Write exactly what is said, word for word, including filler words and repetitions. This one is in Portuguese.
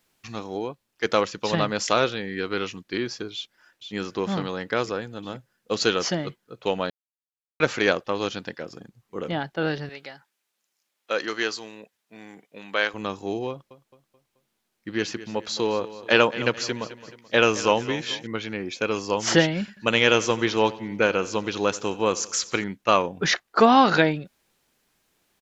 na rua, que estavas tipo a mandar Sim. mensagem e a ver as notícias, tinhas a tua Hum, família em casa ainda, não é? Ou seja, a, sim. a- a tua mãe. Era feriado, estava toda a gente em casa ainda. Whatever. Yeah, toda a gente em casa. Ah, e ouvias um, um, um berro na rua e vias tipo uma pessoa. Era, ainda por cima, era zombies, imagina isto, era zombies, Sim. mas nem era zombies do Walking Dead, era zombies de Last of Us que se sprintavam. Os que correm.